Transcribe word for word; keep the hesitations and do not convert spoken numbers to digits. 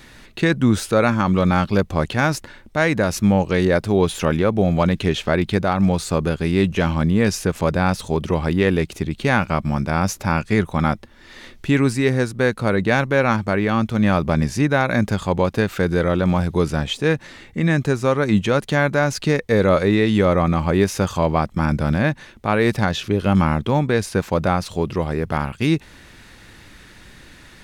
که دوستدار حمل و نقل پاک است، بعید است موقعیت استرالیا به عنوان کشوری که در مسابقه جهانی استفاده از خودروهای الکتریکی عقب مانده است تغییر کند. پیروزی حزب کارگر به رهبری آنتونی آلبانیزی در انتخابات فدرال ماه گذشته این انتظار را ایجاد کرده است که ارائه یارانه‌های سخاوتمندانه برای تشویق مردم به استفاده از خودروهای برقی